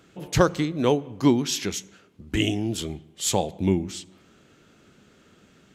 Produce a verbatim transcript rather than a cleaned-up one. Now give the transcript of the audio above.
Well, turkey, no goose, just beans and salt mousse.